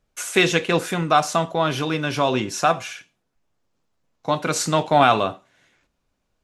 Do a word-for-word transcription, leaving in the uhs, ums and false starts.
fez aquele filme de ação com a Angelina Jolie, sabes? Contracenou com ela.